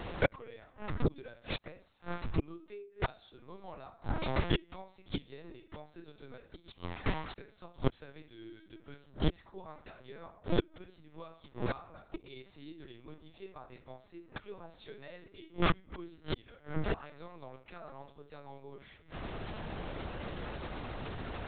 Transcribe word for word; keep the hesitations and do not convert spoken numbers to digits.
coller un coup de la vitesse, vous notez à ce moment-là les pensées qui viennent, les pensées automatiques, cette sorte, vous savez, de, de petits discours intérieurs, de petites voix qui vous parlent, et essayez de les modifier par des pensées plus rationnelles et plus positives. Par exemple, dans le cas d'un entretien d'embauche,